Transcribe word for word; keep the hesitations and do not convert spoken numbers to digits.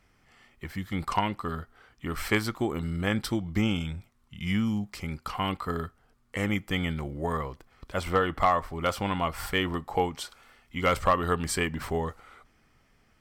If you can conquer your physical and mental being, you can conquer anything in the world. That's very powerful. That's one of my favorite quotes. You guys probably heard me say it before.